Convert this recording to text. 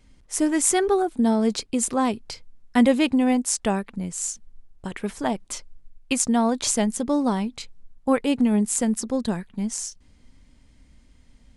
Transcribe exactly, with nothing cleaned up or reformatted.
So the symbol of knowledge is light, and of ignorance darkness. But reflect, is knowledge sensible light, or ignorance sensible darkness?